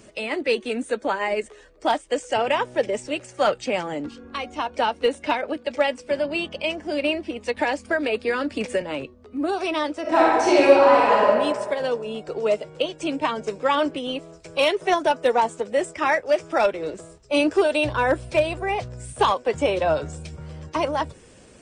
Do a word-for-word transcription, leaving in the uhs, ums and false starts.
and baking supplies, plus the soda for this week's float challenge. I topped off this cart with the breads for the week, including pizza crust for make your own pizza night. Moving on to cart two, I got meats for the week with eighteen pounds of ground beef and filled up the rest of this cart with produce, including our favorite salt potatoes. I left